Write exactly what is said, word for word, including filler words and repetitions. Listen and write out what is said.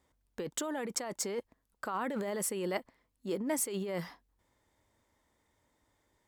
Petrol அடிச்சாச்சு, card வேலை செய்யல, என்ன செய்ய?